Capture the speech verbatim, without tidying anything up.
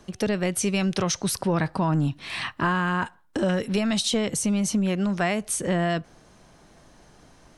Niektoré veci viem trošku skôr ako oni. A e, viem ešte si myslím jednu vec, e,